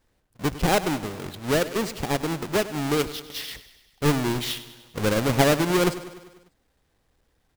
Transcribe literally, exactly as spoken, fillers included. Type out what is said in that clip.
The cabin boys. What is cabin? What niche or niche or whatever, however you want to